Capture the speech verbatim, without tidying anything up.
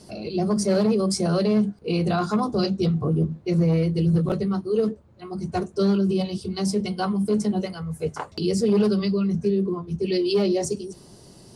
Eh, las boxeadoras y boxeadores eh, trabajamos todo el tiempo. Yo, desde de los deportes más duros, tenemos que estar todos los días en el gimnasio, tengamos fecha o no tengamos fecha. Y eso yo lo tomé con un estilo, como mi estilo de vida, y hace quince años.